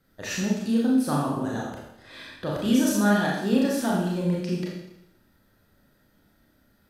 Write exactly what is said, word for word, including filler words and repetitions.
Schnitt ihren Sommerurlaub. Doch dieses Mal hat jedes Familienmitglied